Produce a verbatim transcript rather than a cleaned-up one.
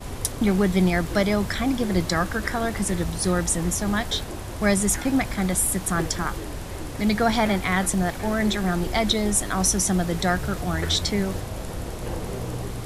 your wood veneer, but it'll kind of give it a darker color because it absorbs in so much, whereas this pigment kind of sits on top. I'm going to go ahead and add some of that orange around the edges and also some of the darker orange too.